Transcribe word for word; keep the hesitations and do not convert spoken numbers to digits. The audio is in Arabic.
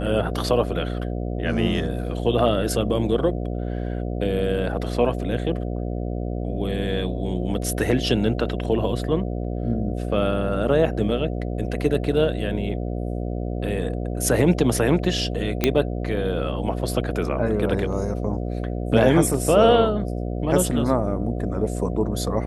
آه، هتخسرها في الاخر. يعني آه، خدها اسأل بقى مجرب. آه، هتخسرها في الاخر و... و... وما تستاهلش ان انت تدخلها اصلا. مم. فريح دماغك انت كده كده يعني. آه، ساهمت ما ساهمتش، آه، جيبك آه، او محفظتك هتزعل ايوه كده كده. ايوه ايوه فاهم. لا فاهم؟ حاسس ف آه، حاسس مالهاش ان لازمه. انا ممكن الف وادور بصراحه.